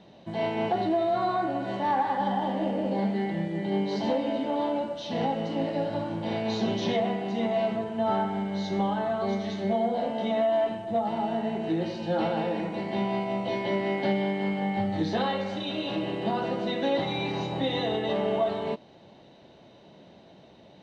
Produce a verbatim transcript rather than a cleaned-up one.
Smiles just won't get by this time. 'Cause I've seen positivity spin in what